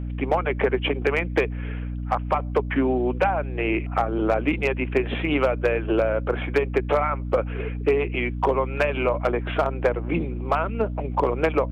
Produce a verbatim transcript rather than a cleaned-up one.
Timone che recentemente ha fatto più danni alla linea difensiva del presidente Trump, e il colonnello Alexander Vindman, un colonnello